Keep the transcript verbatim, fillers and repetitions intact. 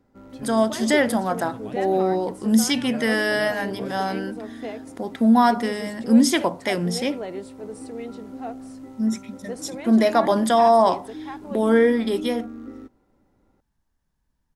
저 주제를 정하자. 뭐 음식이든 아니면 뭐 동화든 음식 어때? 음식? 음식 괜찮지? 그럼 내가 먼저 뭘 얘기할